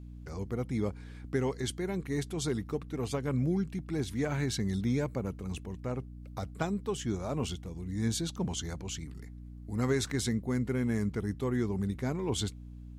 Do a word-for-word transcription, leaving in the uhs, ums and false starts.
operativa, pero esperan que estos helicópteros hagan múltiples viajes en el día para transportar a tantos ciudadanos estadounidenses como sea posible. Una vez que se encuentren en territorio dominicano, los